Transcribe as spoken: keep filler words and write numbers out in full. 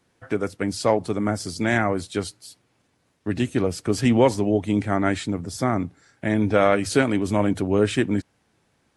that's being sold to the masses now is just ridiculous, because he was the walking incarnation of the Son, and uh, he certainly was not into worship, and